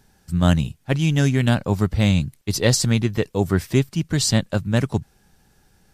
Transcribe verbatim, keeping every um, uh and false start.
money. How do you know you're not overpaying? It's estimated that over fifty percent of medical